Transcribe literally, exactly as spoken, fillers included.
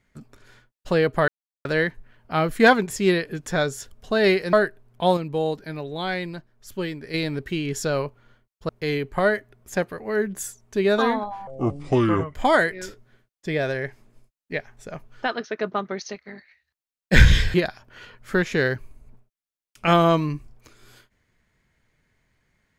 play a part together. Uh, if you haven't seen it, it has play and part all in bold and a line splitting the A and the P. So play a part, separate words together, Aww. or play a part Cute. together. Yeah, so that looks like a bumper sticker. Yeah, for sure. Um,